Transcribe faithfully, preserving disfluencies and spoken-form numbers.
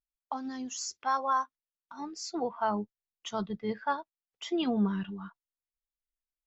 Ona już spała, a on słuchał, czy oddycha, czy nie umarła.